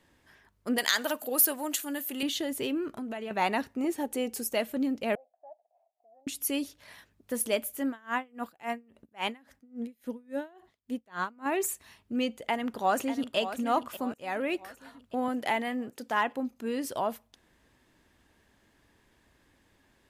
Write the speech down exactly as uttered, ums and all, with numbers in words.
Und ein anderer großer Wunsch von der Felicia ist eben, und weil ja Weihnachten ist, hat sie zu Stephanie und Eric gesagt, sie wünscht sich das letzte Mal noch ein Weihnachten wie früher, wie damals, mit einem grauslichen Eggnog vom Eric und einen total pompös auf